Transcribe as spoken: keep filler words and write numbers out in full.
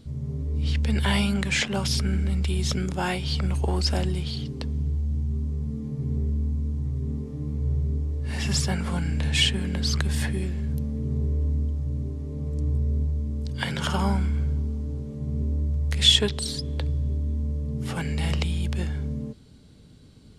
Ich bin eingeschlossen in diesem weichen rosa Licht. Es ist ein wunderschönes Gefühl. Ein Raum, geschützt von der Liebe.